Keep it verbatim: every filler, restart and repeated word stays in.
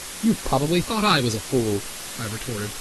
You probably thought I was a fool, I retorted.